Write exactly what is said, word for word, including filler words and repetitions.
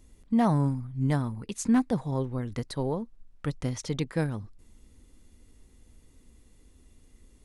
No, no, it's not the whole world at all, protested the girl.